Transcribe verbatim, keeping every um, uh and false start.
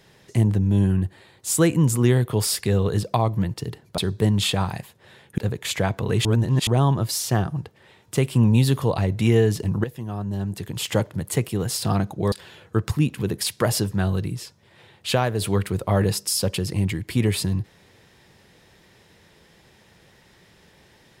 and the Moon, Slayton's lyrical skill is augmented by Sir Ben Shive, who of extrapolation in the realm of sound, taking musical ideas and riffing on them to construct meticulous sonic works replete with expressive melodies. Shive has worked with artists such as Andrew Peterson,